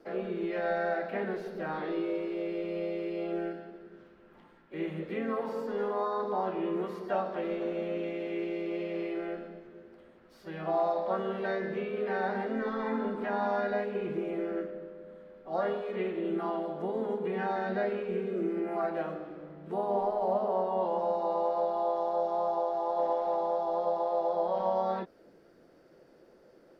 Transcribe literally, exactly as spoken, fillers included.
إياك نستعين اهدنا الصراط المستقيم صراط الذين أنعمت عليهم غير المغضوب عليهم ولا الضالين.